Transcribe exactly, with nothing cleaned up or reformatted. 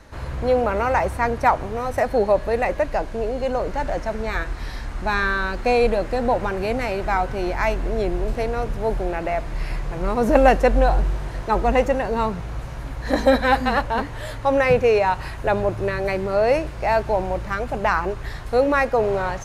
nhưng mà nó lại sang trọng, nó sẽ phù hợp với lại tất cả những cái nội thất ở trong nhà. Và kê được cái bộ bàn ghế này vào thì ai cũng nhìn cũng thấy nó vô cùng là đẹp, nó rất là chất lượng. Ngọc có thấy chất lượng không? Hôm nay thì là một ngày mới của một tháng Phật đản, Hương Mai cùng